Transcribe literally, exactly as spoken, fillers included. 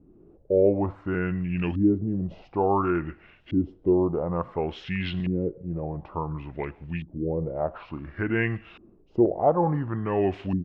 all within, you know, he hasn't even started his third N F L season yet, you know, in terms of like week one actually hitting. So I don't even know if we